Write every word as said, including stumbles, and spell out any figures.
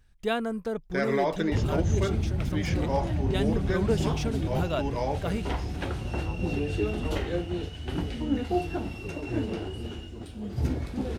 त्यानंतर पुणे येथील भारतीय शिक्षण संस्थेत त्यांनी प्रौढशिक्षण विभागात काही